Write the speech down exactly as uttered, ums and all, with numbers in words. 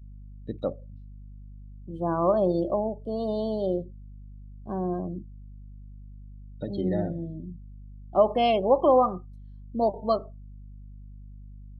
Tiếp tục. Rồi, ok. À, tới chị đó. Ok, quất luôn. Một vật